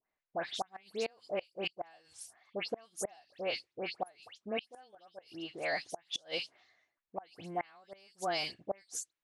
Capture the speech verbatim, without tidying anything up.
much behind you, it, it does. It feels good. It, it's like, makes it a little bit easier, especially like nowadays when there's